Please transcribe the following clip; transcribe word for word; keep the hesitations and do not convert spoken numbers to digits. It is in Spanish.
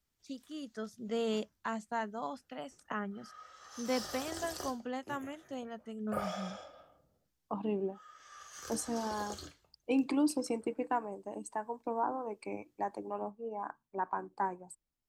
chiquitos de hasta dos, tres años dependan completamente de la tecnología. Horrible. O sea, incluso científicamente está comprobado de que la tecnología, la pantalla,